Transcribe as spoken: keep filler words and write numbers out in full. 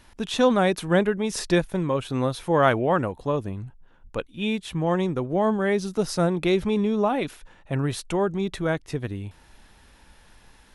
The chill nights rendered me stiff and motionless, for I wore no clothing. But each morning the warm rays of the sun gave me new life and restored me to activity.